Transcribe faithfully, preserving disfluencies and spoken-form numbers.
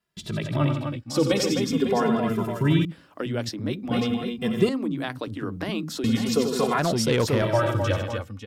to make money. So basically, you need to borrow money for free, or you actually make money, and then when you act like you're a bank, so you so so I don't say, okay, I borrow from Jeff.